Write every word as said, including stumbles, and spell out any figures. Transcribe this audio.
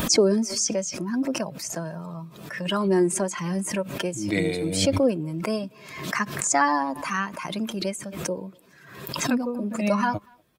오연수 씨가 지금 한국에 없어요. 그러면서 자연스럽게 지금 네. 좀 쉬고 있는데 각자 다 다른 길에서 또 성경 공부도 네. 하고